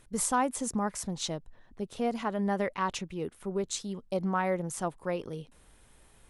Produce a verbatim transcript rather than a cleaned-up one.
Besides his marksmanship, the kid had another attribute for which he admired himself greatly.